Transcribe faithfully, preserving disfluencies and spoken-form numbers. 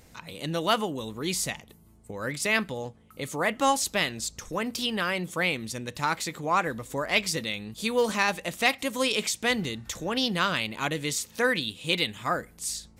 and the level will reset. For example, if Red Ball spends twenty-nine frames in the toxic water before exiting, he will have effectively expended twenty-nine out of his thirty hidden hearts.